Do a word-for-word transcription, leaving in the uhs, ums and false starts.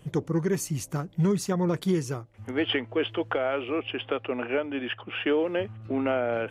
progressista Noi siamo la Chiesa. Invece in questo caso c'è stata una grande discussione, una